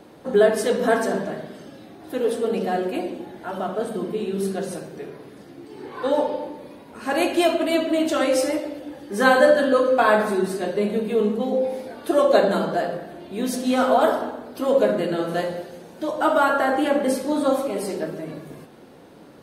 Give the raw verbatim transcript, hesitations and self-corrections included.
Blood से भर जाता है, फिर उसको निकाल के आप वापस धो के यूज कर सकते हो। तो हर एक की अपनी अपनी चॉइस है। ज्यादातर लोग पैड्स यूज करते हैं क्योंकि उनको थ्रो करना होता है, यूज किया और थ्रो कर देना होता है। तो अब बात आती है आप डिस्पोज ऑफ कैसे करते हैं।